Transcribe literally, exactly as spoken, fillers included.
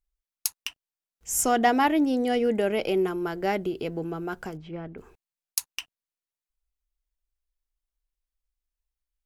Soda mar nyinyo yudore e nam Magadi e boma ma Kajiado.